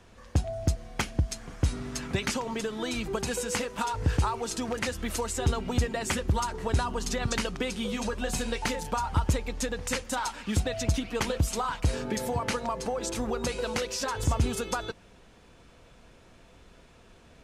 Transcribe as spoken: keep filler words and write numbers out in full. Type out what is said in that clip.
They told me to leave, but this is hip-hop. I was doing this before selling weed in that Ziploc. When I was jamming the Biggie, you would listen to Kids Bop. I'll take it to the tip-top. You snitch and keep your lips locked. Before I bring my boys through and make them lick shots, my music about to